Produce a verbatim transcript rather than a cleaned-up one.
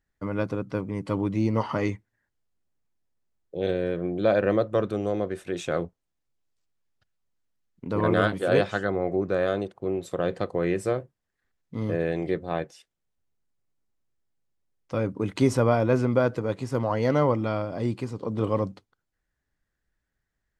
تعملها تلات آلاف جنيه. طب ودي نوعها ايه؟ أم، لا الرامات برضو ان هو ما بيفرقش قوي. ده يعني برضه ما عادي اي حاجة بيفرقش. موجودة يعني تكون سرعتها كويسة. امم. أه، نجيبها عادي. طيب والكيسة بقى لازم بقى تبقى كيسة معينة ولا اي كيسة تقضي الغرض؟